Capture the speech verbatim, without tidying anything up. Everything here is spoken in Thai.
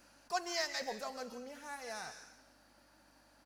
ก็เนี่ยไงผมจะเอาเงินคุณไม่ให้อ่ะ